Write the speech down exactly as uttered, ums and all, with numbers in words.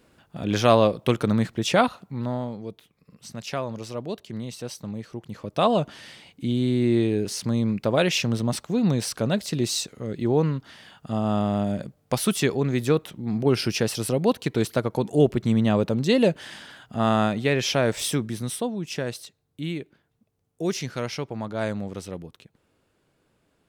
лежала только на моих плечах, но вот с началом разработки мне, естественно, моих рук не хватало, и с моим товарищем из Москвы мы сконнектились, и он, по сути, он ведет большую часть разработки, то есть так как он опытнее меня в этом деле, я решаю всю бизнесовую часть и очень хорошо помогаю ему в разработке.